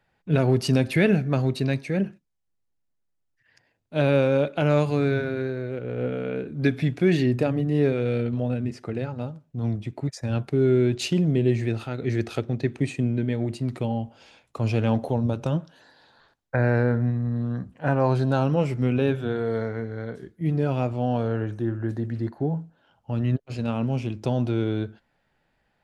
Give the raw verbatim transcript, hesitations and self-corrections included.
La routine actuelle, ma routine actuelle. Euh, alors, euh, depuis peu, j'ai terminé euh, mon année scolaire là, donc du coup, c'est un peu chill, mais là, je vais te, ra- je vais te raconter plus une de mes routines quand, quand j'allais en cours le matin. Euh, alors, généralement, je me lève euh, une heure avant euh, le, dé- le début des cours. En une heure, généralement, j'ai le temps